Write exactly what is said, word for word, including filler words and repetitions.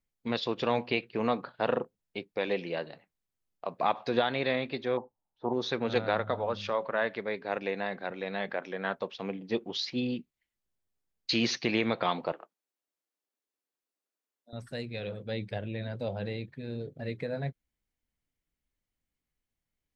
मैं सोच रहा हूँ कि क्यों ना घर एक पहले लिया जाए। अब आप तो जान ही रहे हैं कि जो शुरू से मुझे घर का बहुत हाँ। शौक रहा है कि भाई घर लेना है, घर लेना है, घर लेना है, तो अब समझ लीजिए उसी चीज के लिए मैं काम कर रहा हाँ, सही कह रहे हो भाई, घर लेना तो हर एक हर एक कहता है ना,